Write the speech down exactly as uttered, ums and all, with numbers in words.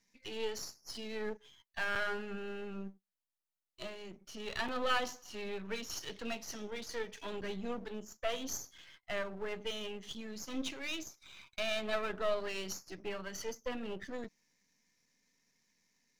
is to um, uh, to analyze, to to make some research on the urban space uh, within few centuries, and our goal is to build a system including